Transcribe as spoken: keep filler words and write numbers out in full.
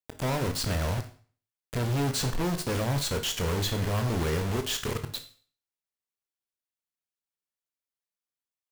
Paul at Snail, that he had supposed that all such stories had gone the way of witch stories.